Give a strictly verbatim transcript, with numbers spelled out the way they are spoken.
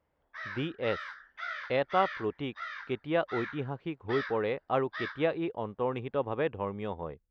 D S: এটা প্ৰতীক কেতিয়া ঐতিহাসিক হৈ পৰে আৰু কেতিয়া ই অন্তৰ্নিহিতভাৱে ধৰ্মীয় হয়?